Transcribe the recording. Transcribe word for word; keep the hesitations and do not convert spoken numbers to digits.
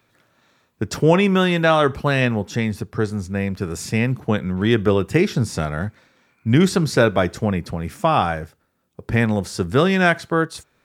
The twenty million dollars plan will change the prison's name to the San Quentin Rehabilitation Center. Newsom said by twenty twenty-five, a panel of civilian experts,